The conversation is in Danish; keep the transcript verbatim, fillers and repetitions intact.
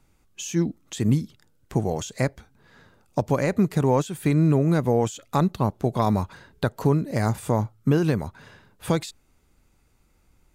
syv til ni på vores app. Og på appen kan du også finde nogle af vores andre programmer, der kun er for medlemmer. For eksempel